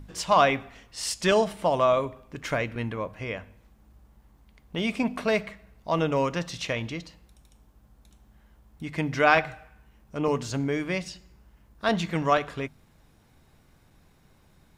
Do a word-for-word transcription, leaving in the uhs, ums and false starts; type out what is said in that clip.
type still follow the trade window up here. Now you can click on an order to change it. You can drag an order to move it, and you can right click